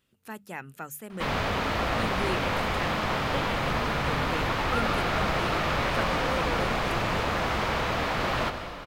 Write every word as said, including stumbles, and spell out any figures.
va chạm vào xe mình. Nhiều người cho rằng đây là những phương tiện nhân dân